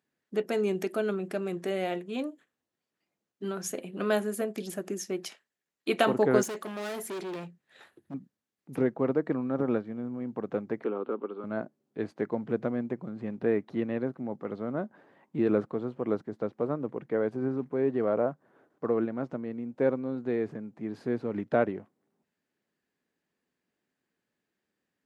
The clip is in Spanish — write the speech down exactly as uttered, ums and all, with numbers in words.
dependiente económicamente de alguien, no sé, no me hace sentir satisfecha. Y tampoco Porque sé cómo decirle. recuerda que en una relación es muy importante que la otra persona esté completamente consciente de quién eres como persona y de las cosas por las que estás pasando, porque a veces eso puede llevar a problemas también internos de sentirse solitario.